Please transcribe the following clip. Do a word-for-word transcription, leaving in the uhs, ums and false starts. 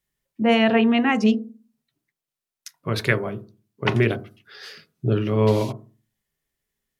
de Rey Menagi. Pues qué guay. Pues mira, nos lo,